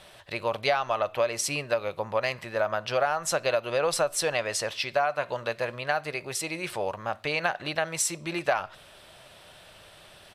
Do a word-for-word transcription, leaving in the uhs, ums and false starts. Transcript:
Ricordiamo all'attuale sindaco e ai componenti della maggioranza che la doverosa azione va esercitata con determinati requisiti di forma, pena l'inammissibilità.